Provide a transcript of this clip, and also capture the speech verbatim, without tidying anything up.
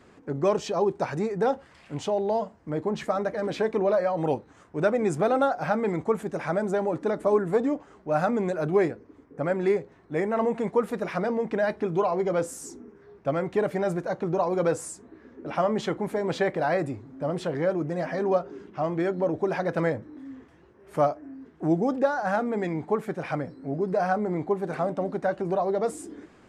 الجرش او التحديق ده ان شاء الله ما يكونش في عندك اي مشاكل ولا اي امراض. وده بالنسبه لنا اهم من كلفه الحمام زي ما قلت لك في اول الفيديو، واهم من الادويه. تمام ليه؟ لان انا ممكن كلفه الحمام ممكن اكل دور عويجه بس. تمام كده، في ناس بتاكل دور عويجه بس، الحمام مش هيكون فيه اي مشاكل عادي، تمام شغال والدنيا حلوه، الحمام بيكبر وكل حاجه تمام. فوجود ده اهم من كلفه الحمام، وجود ده اهم من كلفه الحمام. انت ممكن تاكل دور عويجه بس